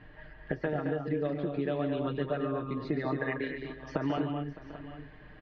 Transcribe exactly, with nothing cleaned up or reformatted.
ఖచ్చితంగా అందశ్రీ కావచ్చు, కీరవాణి ఈ మధ్య కాలంలో పిలిచి రేవంత్ రెడ్డి సన్మానం